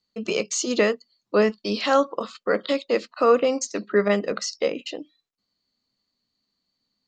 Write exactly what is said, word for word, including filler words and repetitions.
be exceeded with the help of protective coatings to prevent oxidation.